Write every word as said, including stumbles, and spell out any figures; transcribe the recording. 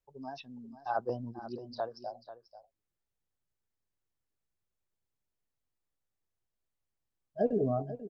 عشان تعبان وبيجيلي مش عارف ايه. ايوه